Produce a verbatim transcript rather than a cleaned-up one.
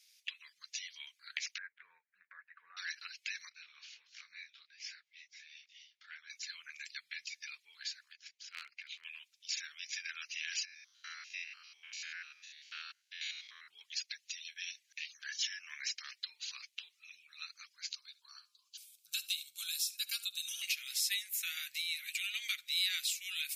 normativo rispetto in particolare al tema del rafforzamento dei servizi di prevenzione negli ambienti di lavoro, i servizi P S A L, che sono i servizi dell'A T S e sopralluoghi ispettivi, e invece non è stato fatto nulla a questo riguardo. Da tempo il sindacato denuncia l'assenza di Regione Lombardia sul